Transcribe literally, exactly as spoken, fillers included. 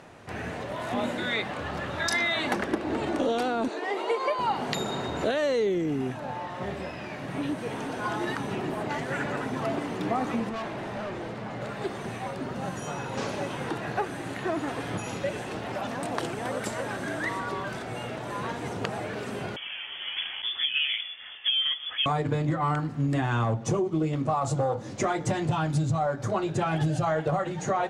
On three. Three! Uh, hey! Try to bend your arm now. Totally impossible. Try ten times as hard, twenty times as hard. The harder you try,